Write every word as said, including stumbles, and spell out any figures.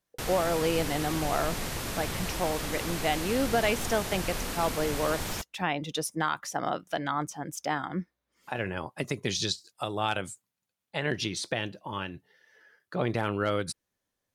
orally and in a more like controlled written venue, but I still think it's probably worth trying to just knock some of the nonsense down. I don't know. I think there's just a lot of energy spent on going down roads